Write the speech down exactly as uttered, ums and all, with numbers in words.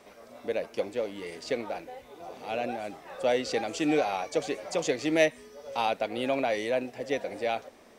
要来庆祝伊的圣诞。啊，咱啊，跩善男信女啊，足是足诚心的啊，逐年拢来咱太这长遮